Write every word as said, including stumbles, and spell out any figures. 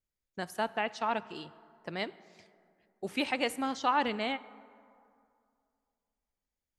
نفسها بتاعت شعرك ايه. تمام. وفي حاجه اسمها شعر ناعم.